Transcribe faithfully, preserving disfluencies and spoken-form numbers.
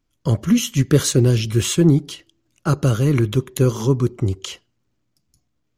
En plus du personnage de Sonic, apparaît le Docteur Robotnik.